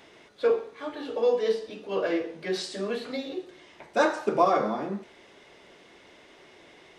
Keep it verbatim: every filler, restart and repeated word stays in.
So how does all this equal a Gasuzni? That's the byline.